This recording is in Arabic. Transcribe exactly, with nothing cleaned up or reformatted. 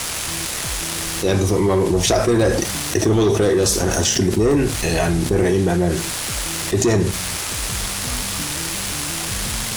يعني ما فيش عارفين لا الاثنين برضه رايق اصلا. انا شفت الاثنين يعني رايقين بامانه. ايه تاني؟